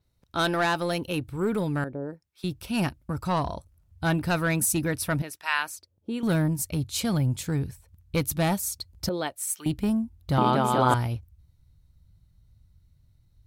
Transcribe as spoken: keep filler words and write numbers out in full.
Unraveling a brutal murder he can't recall. Uncovering secrets from his past, he learns a chilling truth. It's best to let sleeping dogs lie.